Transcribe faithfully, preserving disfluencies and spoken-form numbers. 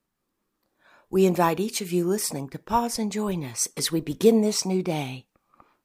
We invite each of you listening to pause and join us as we begin this new day.